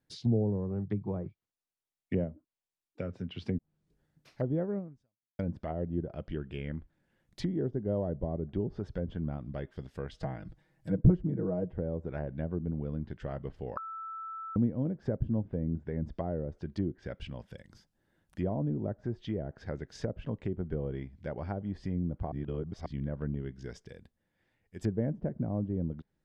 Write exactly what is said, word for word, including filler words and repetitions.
smaller or in a big way. Yeah, that's interesting. Have you ever owned something that inspired you to up your game? Two years ago, I bought a dual suspension mountain bike for the first time, and it pushed me to ride trails that I had never been willing to try before. When we own exceptional things, they inspire us to do exceptional things. The all-new Lexus G X has exceptional capability that will have you seeing the possibilities you never knew existed. Its advanced technology and